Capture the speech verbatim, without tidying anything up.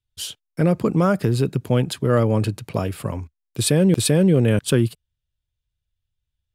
and I put markers at the points where I wanted to play from. The sound, the sound you're now, so you